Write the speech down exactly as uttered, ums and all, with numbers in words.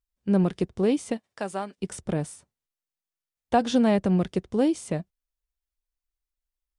на маркетплейсе Казан Экспресс. Также на этом маркетплейсе